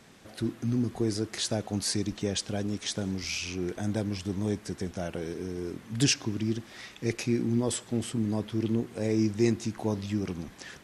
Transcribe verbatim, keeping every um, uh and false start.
Numa coisa que está a acontecer e que é estranha e que estamos, andamos de noite a tentar uh, descobrir, é que o nosso consumo noturno é idêntico ao diurno.